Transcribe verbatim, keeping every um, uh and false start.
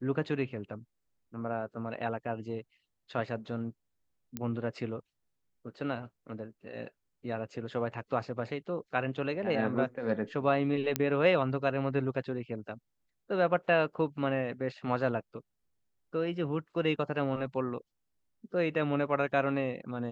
লুকাচুরি খেলতাম। আমরা তোমার এলাকার যে ছয় সাতজন বন্ধুরা ছিল, বুঝছো না, আমাদের আহ, ইয়ারা ছিল, সবাই থাকতো আশেপাশেই, তো কারেন্ট চলে গেলে হ্যাঁ, আমরা বুঝতে পেরেছি। সবাই মিলে বের হয়ে অন্ধকারের মধ্যে লুকাচুরি খেলতাম। তো ব্যাপারটা খুব মানে বেশ মজা লাগতো। তো এই যে হুট করে এই কথাটা মনে পড়লো, তো এটা মনে পড়ার কারণে মানে